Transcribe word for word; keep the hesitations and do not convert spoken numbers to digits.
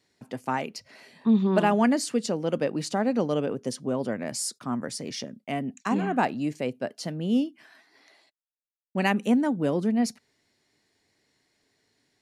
to fight. Mm-hmm. But I want to switch a little bit. We started a little bit with this wilderness conversation. And I don't yeah. know about you, Faith, but to me, when I'm in the wilderness,